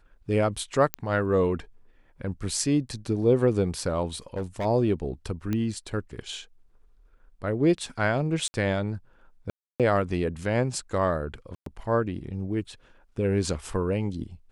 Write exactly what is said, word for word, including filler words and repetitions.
They obstruct my road and proceed to deliver themselves of voluble Tabriz Turkish, by which I understand that they are the advance guard of a party in which there is a Ferengi,